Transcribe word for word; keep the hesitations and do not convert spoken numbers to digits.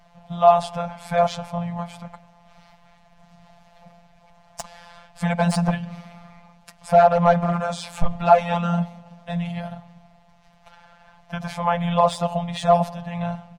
laatste versen van uw hoofdstuk. Filippenzen drie. Verder, mijn broeders, verblij jullie in de Heer. Dit is voor mij niet lastig om diezelfde dingen